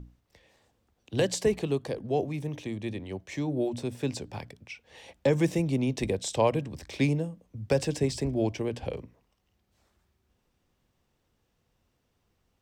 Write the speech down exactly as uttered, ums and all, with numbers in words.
Let's take a look at what we've included in your Pure Water filter package. Everything you need to get started with cleaner, better tasting water at home.